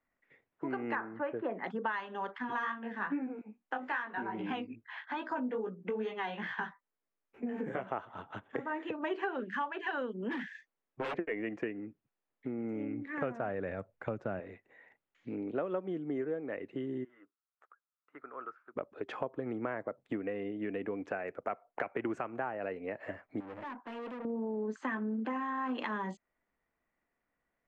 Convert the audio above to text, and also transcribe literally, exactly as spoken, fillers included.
ผู้กำกับช่วยเขียนอธิบายโน้ตข้างล่างด้วยค่ะต้องการอะไรให้ให้คนดูดูยังไงคะบางทีไม่ถึงเข้าไม่ถึงไม่ถึงจริงๆอืมเข้าใจเลยครับเข้าใจอืมแล้วแล้วมีมีเรื่องไหนที่ที่คุณอ้นรู้สึกแบบเออชอบเรื่องนี้มากแบบอยู่ในอยู่ในดวงใจแบบแบบกลับไปดูซ้ำได้อะไรอย่างเงี้ยอ่ะมีกลับไปดูซ้ำได้อ่า